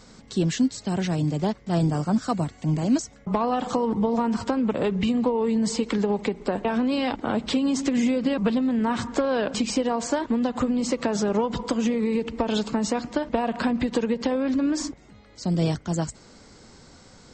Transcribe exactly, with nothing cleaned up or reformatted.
кемшін тұстары жайында да дайындалған хабарды тыңдаймыз. Бал арқылы болғандықтан бір бинго ойыны секілді болып кетті. Яғни кеңестік жүйеде білімін нақты тексере алса, мұнда көбінесе қазір роботтық жүйеге кетіп бара жатқан сияқты, бәрі компьютерге тәуелдіміз. Сондай-ақ Қазақстан